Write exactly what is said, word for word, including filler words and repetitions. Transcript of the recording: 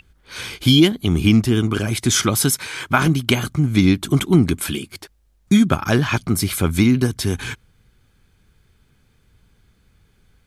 Hier, im hinteren Bereich des Schlosses, waren die Gärten wild und ungepflegt. Überall hatten sich verwilderte,